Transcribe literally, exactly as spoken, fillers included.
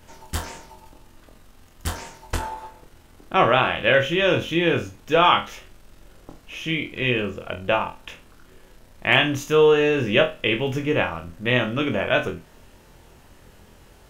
Alright, there she is. She is docked. She is docked. And still is, yep, able to get out. Man, look at that. That's a